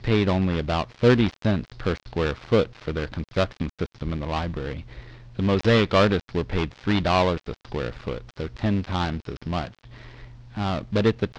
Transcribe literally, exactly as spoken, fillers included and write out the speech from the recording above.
paid only about thirty cents per square foot for their construction system in the library. The mosaic artists were paid three dollars a square foot, so ten times as much. Uh, but at the